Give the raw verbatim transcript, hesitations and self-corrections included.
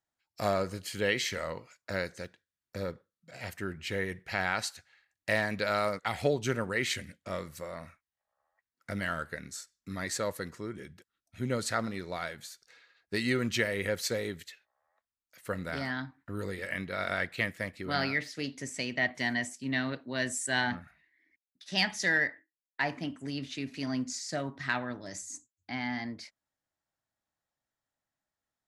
uh, the Today Show uh, that uh, after Jay had passed, and uh, a whole generation of uh, Americans, myself included. Who knows how many lives that you and Jay have saved from that. Yeah. Really. And uh, I can't thank you Well, enough. You're sweet to say that, Dennis. You know, it was uh, mm. cancer, I think, leaves you feeling so powerless. And